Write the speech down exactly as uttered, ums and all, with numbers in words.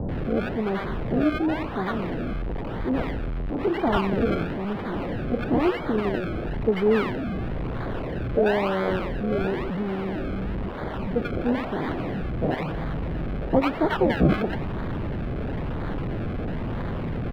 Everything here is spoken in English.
It's the most intimate time. You know, you can tell me anytime. It's going to the room, or you know, the, the frequency. As a couple,